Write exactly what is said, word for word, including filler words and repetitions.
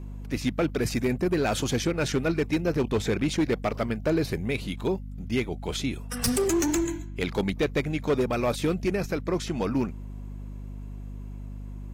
Participa el presidente de la Asociación Nacional de Tiendas de Autoservicio y Departamentales en México, Diego Cosío. El Comité Técnico de Evaluación tiene hasta el próximo lunes